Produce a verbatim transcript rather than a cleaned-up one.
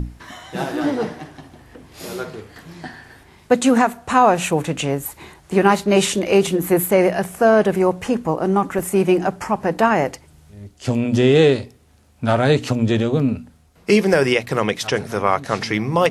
Yeah, yeah. Yeah, lucky. But you have power shortages. The United Nations agencies say that a third of your people are not receiving a proper diet. 경제의 나라의 경제력은 Even though the economic strength of our country might